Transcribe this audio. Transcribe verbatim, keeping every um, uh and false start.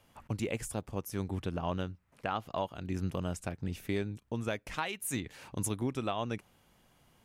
Und die extra Portion gute Laune darf auch an diesem Donnerstag nicht fehlen. Unser Keizi, unsere gute Laune.